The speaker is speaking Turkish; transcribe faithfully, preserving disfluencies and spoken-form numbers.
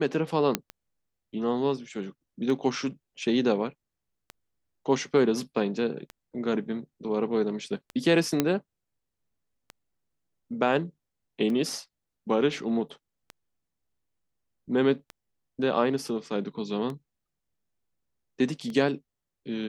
metre falan. İnanılmaz bir çocuk. Bir de koşu şeyi de var. Koşup öyle zıplayınca garibim duvara boylamıştı. Bir keresinde ben, Enis, Barış, Umut. Mehmet'le aynı sınıftaydık o zaman. Dedi ki gel e,